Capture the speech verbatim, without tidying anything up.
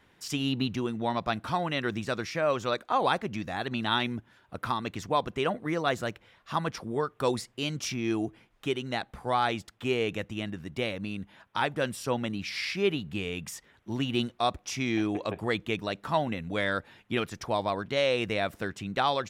see me doing warm-up on Conan or these other shows are like, oh, I could do that. I mean, I'm a comic as well. But they don't realize, like, how much work goes into getting that prized gig at the end of the day. I mean, I've done so many shitty gigs leading up to a great gig like Conan, where, you know, it's a twelve-hour day, they have thirteen dollars